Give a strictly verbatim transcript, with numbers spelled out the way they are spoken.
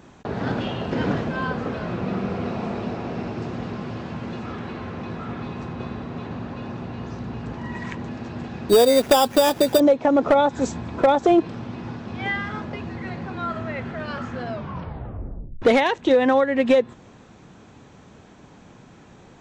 You ready to stop traffic when they come across this crossing? Yeah, I don't think they're going to come all the way across though. They have to in order to get